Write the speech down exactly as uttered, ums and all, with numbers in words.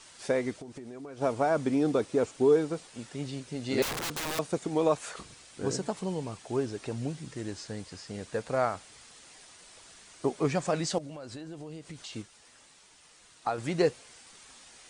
segue com o pneu, mas já vai abrindo aqui as coisas. Entendi, entendi. E a nossa simulação. Você está falando uma coisa que é muito interessante, assim, até para... Eu, eu já falei isso algumas vezes, eu vou repetir. A vida é